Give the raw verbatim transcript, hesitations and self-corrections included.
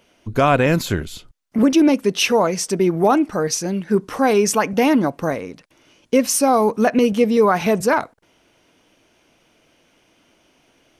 God answers. Would you make the choice to be one person who prays like Daniel prayed? If so, let me give you a heads up.